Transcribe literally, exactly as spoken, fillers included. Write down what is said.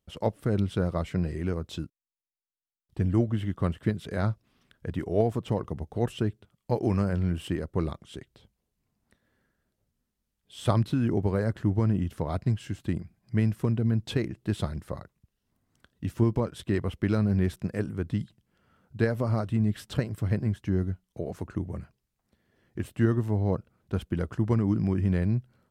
deres opfattelse af rationale og tid. Den logiske konsekvens er, at de overfortolker på kort sigt og underanalyserer på lang sigt. Samtidig opererer klubberne i et forretningssystem med en fundamental designfejl. I fodbold skaber spillerne næsten al værdi, og derfor har de en ekstrem forhandlingsstyrke over for klubberne. Et styrkeforhold, der spiller klubberne ud mod hinanden